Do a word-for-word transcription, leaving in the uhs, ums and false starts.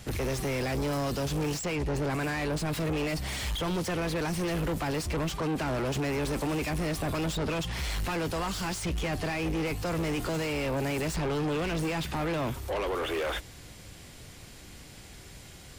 porque desde el año dos mil seis, desde la Manada de los Sanfermines, son muchas las violaciones grupales que hemos contado. Los medios de comunicación. Está con nosotros Pablo Tobaja, psiquiatra y director médico de Bonaire Salud. Muy buenos días, Pablo. Hola, buenos días.